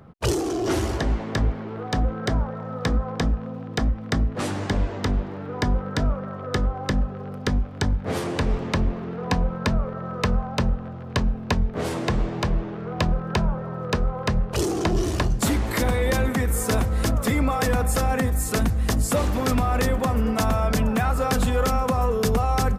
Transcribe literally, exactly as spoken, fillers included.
Тихая львица, ты моя царица, сок твой Мариванна меня зачаровала.